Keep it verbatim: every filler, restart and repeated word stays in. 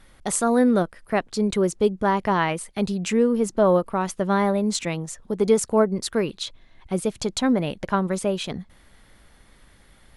A sullen look crept into his big black eyes, and he drew his bow across the violin strings with a discordant screech, as if to terminate the conversation.